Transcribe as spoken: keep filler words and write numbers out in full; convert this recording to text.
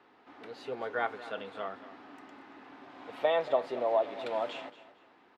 Let's see what my graphics settings are. The fans don't seem to like it too much.